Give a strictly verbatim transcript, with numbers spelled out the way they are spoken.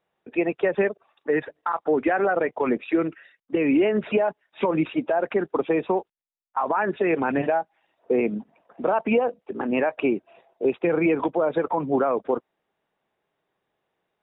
tiene que hacer es apoyar la recolección de evidencia, solicitar que el proceso avance de manera eh, rápida, de manera que este riesgo pueda ser conjurado. Por